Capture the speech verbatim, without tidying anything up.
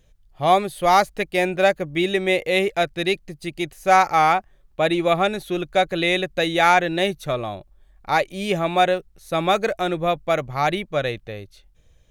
हम स्वास्थ्य केन्द्रक बिलमे एहि अतिरिक्त चिकित्सा आ परिवहन शुल्कक लेल तैयार नहि छलहुँ आ ई हमर समग्र अनुभव पर भारी पड़ैत अछि।